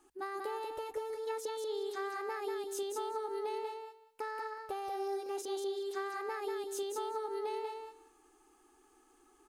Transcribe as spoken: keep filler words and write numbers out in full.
曲げて悔しい花一問目買って嬉しい花一問目